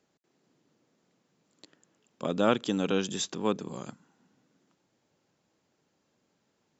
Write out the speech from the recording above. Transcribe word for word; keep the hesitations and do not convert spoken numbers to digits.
подарки на рождество два